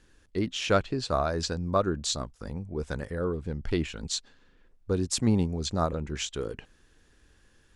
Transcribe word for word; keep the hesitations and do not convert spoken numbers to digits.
H shut his eyes and muttered something with an air of impatience, but its meaning was not understood.